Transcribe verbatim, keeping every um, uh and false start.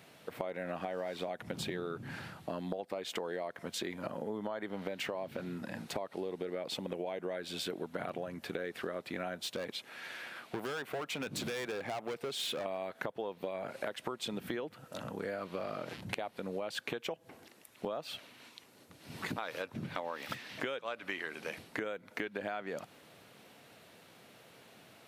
Fighting in a high-rise occupancy or um, multi-story occupancy. Uh, we might even venture off and, and talk a little bit about some of the wide rises that we're battling today throughout the United States. We're very fortunate today to have with us uh, a couple of uh, experts in the field. Uh, we have uh, Captain Wes Kitchell. Wes? Hi, Ed. How are you? Good. Glad to be here today. Good. Good to have you.